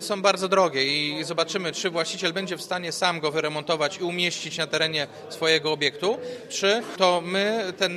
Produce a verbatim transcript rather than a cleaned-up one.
Są bardzo drogie i zobaczymy, czy właściciel będzie w stanie sam go wyremontować i umieścić na terenie swojego obiektu, czy to my ten